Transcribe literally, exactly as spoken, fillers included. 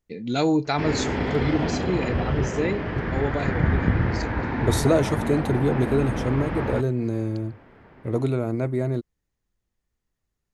لو اتعمل سوبر هيرو مصري هيبقى عامل ازاي، هو بقى هيبقى كده بالظبط. بس لا، شفت انترفيو قبل كده لهشام ماجد قال ان الرجل العناب يعني